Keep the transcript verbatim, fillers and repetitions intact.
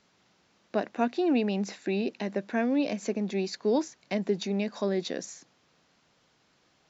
but parking remains free at the primary and Secondary Schools and the junior colleges